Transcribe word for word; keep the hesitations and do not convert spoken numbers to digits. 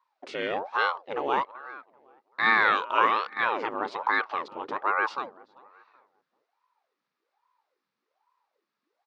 Q? In a what? Oh, I, I have a wrestling podcast. Want to talk about wrestling?